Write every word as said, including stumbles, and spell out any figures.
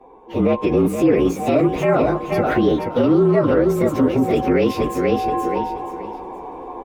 connected in series and parallel to create any number of system configurations.